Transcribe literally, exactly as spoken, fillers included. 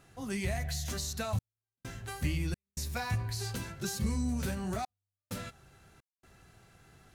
All the extra stuff, feelings, facts, the smooth and rough.